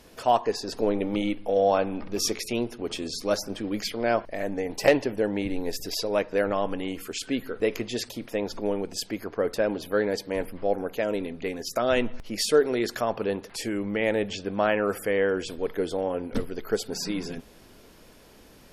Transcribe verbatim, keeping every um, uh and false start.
caucus is going to meet on the sixteenth, which is less than two weeks from now, and the intent of their meeting is to select their nominee for Speaker. They could just keep things going with the Speaker pro tem, who's a very nice man from Baltimore County named Dana Stein. He certainly is competent to manage the minor affairs of what goes on over the Christmas season.